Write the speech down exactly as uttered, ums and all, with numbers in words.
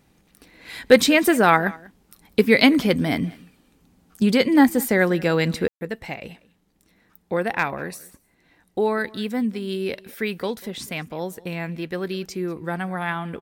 But chances are, if you're in Kidman, you didn't necessarily go into it for the pay or the hours or even the free goldfish samples and the ability to run around